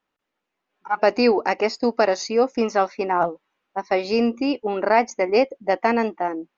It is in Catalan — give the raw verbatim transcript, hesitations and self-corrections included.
Repetiu aquesta operació fins al final, afegint-hi un raig de llet de tant en tant.